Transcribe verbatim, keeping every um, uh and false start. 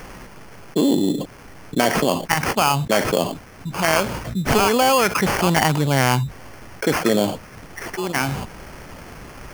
Ooh, Maxwell. Maxwell. Maxwell. Okay. J Lo or Christina Aguilera? Christina. Christina.